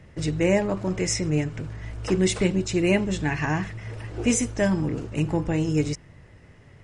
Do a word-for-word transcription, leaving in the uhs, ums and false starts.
de belo acontecimento que nos permitiremos narrar, visitamo-lo em companhia de